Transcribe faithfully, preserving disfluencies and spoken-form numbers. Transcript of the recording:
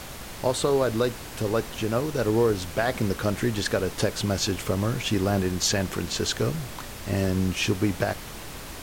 Also, I'd like to let you know that Aurora's back in the country. Just got a text message from her. She landed in San Francisco, and she'll be back